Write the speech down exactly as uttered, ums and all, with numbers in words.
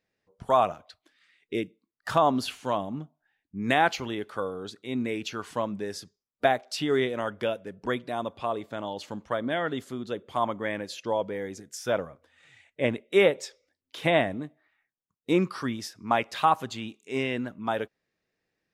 product. It comes from, naturally occurs in nature from this bacteria in our gut that break down the polyphenols from primarily foods like pomegranates, strawberries, et cetera. And it can increase mitophagy in mitochondria.